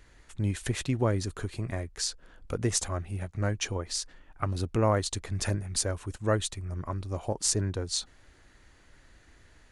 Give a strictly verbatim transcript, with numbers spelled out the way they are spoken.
knew fifty ways of cooking eggs, but this time he had no choice, and was obliged to content himself with roasting them under the hot cinders.